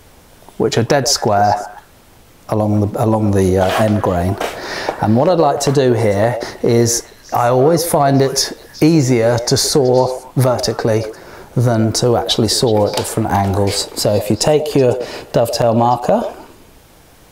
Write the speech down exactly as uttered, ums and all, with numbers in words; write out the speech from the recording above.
which are dead square along the, along the uh, end grain. And what I'd like to do here is, I always find it easier to saw vertically than to actually saw at different angles. So if you take your dovetail marker